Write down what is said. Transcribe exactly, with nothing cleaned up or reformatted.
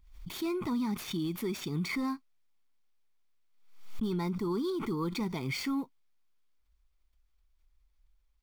天都要骑自行车。你们读一读这本书。